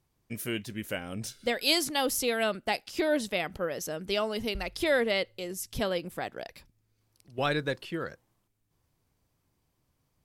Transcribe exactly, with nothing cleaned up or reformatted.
food to be found. There is no serum that cures vampirism. The only thing that cured it is killing Frederick. Why did that cure it?